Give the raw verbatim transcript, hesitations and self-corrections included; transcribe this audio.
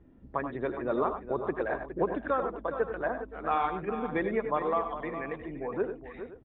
பஞ்சுகள் இதெல்லாம் ஒத்துக்கல. ஒத்துக்காத பட்சத்துல நான் அங்கிருந்து வெளியே வரலாம் அப்படின்னு நினைக்கும் போது